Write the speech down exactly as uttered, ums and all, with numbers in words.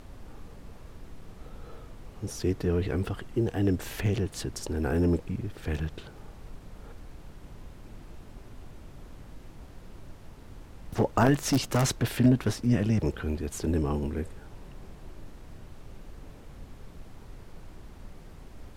Und seht ihr euch einfach in einem Feld sitzen, in einem Feld. Wo all sich das befindet, was ihr erleben könnt jetzt in dem Augenblick.